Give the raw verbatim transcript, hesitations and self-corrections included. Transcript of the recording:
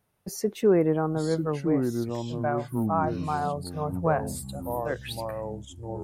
It is situated on the River Wiske, about five miles northwest of Thirsk.